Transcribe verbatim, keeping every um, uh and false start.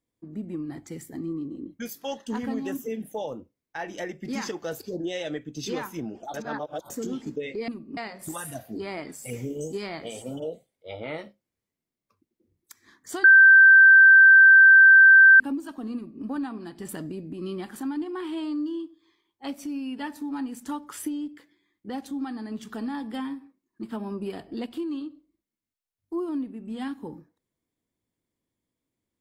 bibi mnatesa nini nini. You spoke to him with the same phone. Ali alipitisha yeah. ukasikia ni yeye amepitishiwa yeah. simu. Akasema absolutely. Yeah. Yes. Wonderful. Yes. Eh -he. Yes. Eh -he. Eh -he. So kamuza kwa nini mbona mnatesa bibi nini? Akasema nema heni eti that woman is toxic, that woman ananichukanaga. Nikamwambia lakini huyo ni bibi yako.